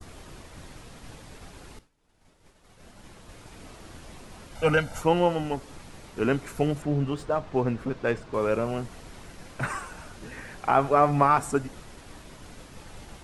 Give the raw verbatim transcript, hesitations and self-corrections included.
Eu lembro que foi uma, uma- eu lembro que foi um furdunço da porra no frente da escola. Era uma. A, a massa de